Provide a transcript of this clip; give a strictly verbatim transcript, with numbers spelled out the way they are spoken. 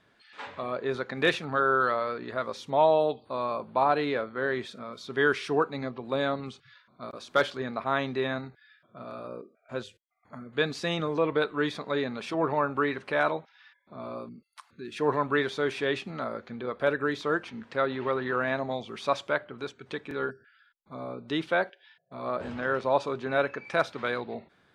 uh, is a condition where uh, you have a small uh, body, a very uh, severe shortening of the limbs, uh, especially in the hind end. Uh, has been seen a little bit recently in the Shorthorn breed of cattle. Uh, the Shorthorn Breed Association uh, can do a pedigree search and tell you whether your animals are suspect of this particular uh, defect. Uh, and there is also a genetic test available